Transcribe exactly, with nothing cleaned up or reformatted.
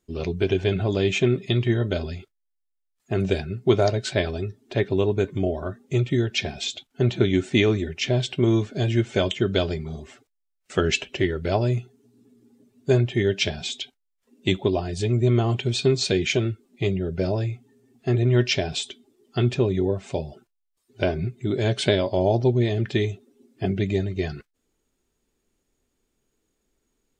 a little bit of inhalation into your belly, and then, without exhaling, take a little bit more into your chest until you feel your chest move as you felt your belly move. First to your belly, then to your chest, equalizing the amount of sensation in your belly and in your chest until you are full. Then you exhale all the way empty and begin again.